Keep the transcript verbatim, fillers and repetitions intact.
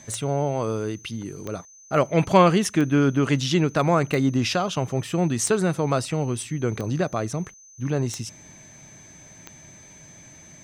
Euh, et puis, euh, voilà. Alors, on prend un risque de, de rédiger notamment un cahier des charges en fonction des seules informations reçues d'un candidat, par exemple, d'où la nécessité